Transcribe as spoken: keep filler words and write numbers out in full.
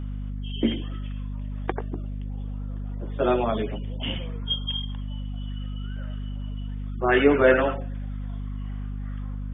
अस्सलाम वालेकुम भाइयों बहनों,